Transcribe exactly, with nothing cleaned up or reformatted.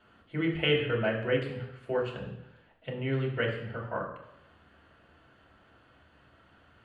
He repaid her by breaking her fortune and nearly breaking her heart.